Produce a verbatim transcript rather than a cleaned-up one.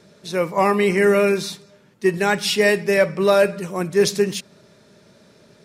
of Army heroes did not shed their blood on distant